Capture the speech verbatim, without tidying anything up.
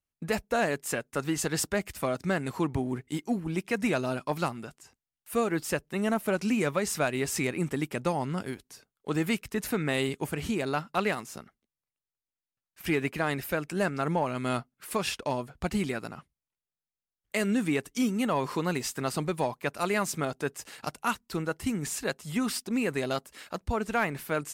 Detta är ett sätt att visa respekt för att människor bor i olika delar av landet. Förutsättningarna för att leva i Sverige ser inte likadana ut. Och det är viktigt för mig och för hela alliansen. Fredrik Reinfeldt lämnar Maramö först av partiledarna. Ännu vet ingen av journalisterna som bevakat alliansmötet att Attunda tingsrätt just meddelat att paret Reinfeldts